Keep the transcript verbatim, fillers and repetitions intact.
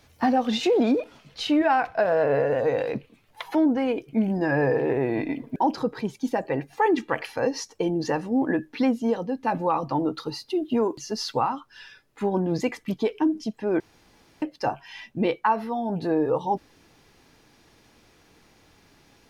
Alors Julie, tu as euh, fondé une euh, entreprise qui s'appelle French Breakfast et nous avons le plaisir de t'avoir dans notre studio ce soir pour nous expliquer un petit peu le concept. Mais avant de rentrer